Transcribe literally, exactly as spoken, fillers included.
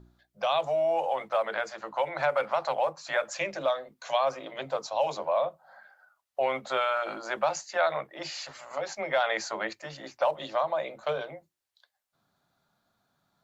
Da wo, und damit herzlich willkommen, Herbert Watteroth jahrzehntelang quasi im Winter zu Hause war. Und äh, Sebastian und ich wissen gar nicht so richtig. Ich glaube, ich war mal in Köln.